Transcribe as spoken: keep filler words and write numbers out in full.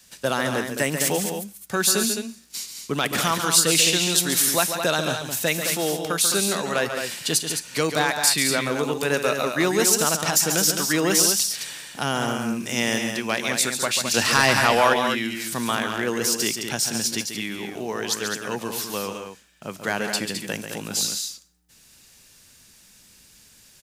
that I am a thankful person? Would my conversations reflect that I'm a thankful person? Or would I just, just go back to, I'm a little bit of a, a realist, not a pessimist, a realist? Um, and do I answer questions of, hi, how are you, from my realistic, pessimistic view? Or is there an overflow of gratitude and thankfulness?